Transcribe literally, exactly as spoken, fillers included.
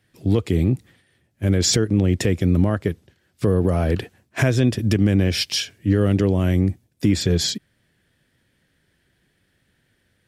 looking and has certainly taken the market for a ride hasn't diminished your underlying thesis.